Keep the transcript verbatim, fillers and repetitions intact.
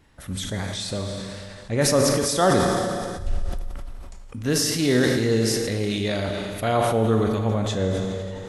from scratch. So I guess let's get started. This here is a uh, file folder with a whole bunch of